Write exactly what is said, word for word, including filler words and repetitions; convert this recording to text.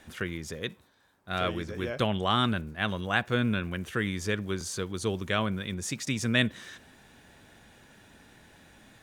three E Z. Uh, with with yeah. Don Lunn and Alan Lappin, and when three E Z was uh, was all the go in the in the sixties, and then